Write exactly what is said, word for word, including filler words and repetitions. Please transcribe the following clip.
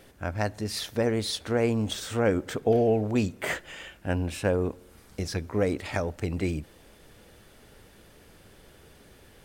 I've had this very strange throat all week, and so it's a great help indeed.